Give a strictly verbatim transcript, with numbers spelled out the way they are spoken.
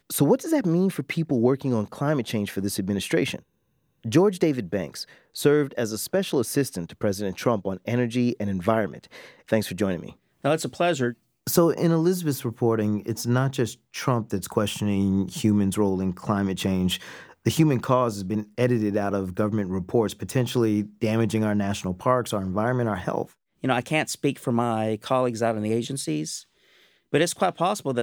So what does that mean for people working on climate change for this administration? George David Banks served as a special assistant to President Trump on energy and environment. Thanks for joining me. No, it's a pleasure. So in Elizabeth's reporting, it's not just Trump that's questioning humans' role in climate change. The human cause has been edited out of government reports, potentially damaging our national parks, our environment, our health. You know, I can't speak for my colleagues out in the agencies, but it's quite possible that